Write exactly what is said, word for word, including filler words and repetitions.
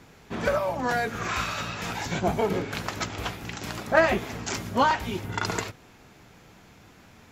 Get over it! Hey! Blackie!